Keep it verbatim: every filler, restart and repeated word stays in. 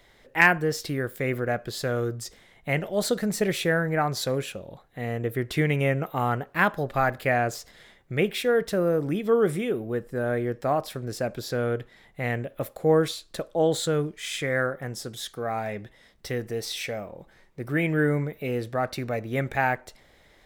Add this to your favorite episodes, and also consider sharing it on social. And if you're tuning in on Apple Podcasts, make sure to leave a review with uh, your thoughts from this episode. And of course, to also share and subscribe to this show. The Green Room is brought to you by The Impact.